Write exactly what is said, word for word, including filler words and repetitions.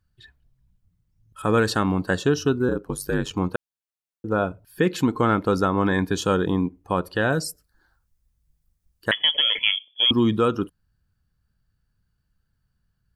خبرش هم منتشر شده، پوسترش منتشر و فکر میکنم تا زمان انتشار این پادکست رویداد رو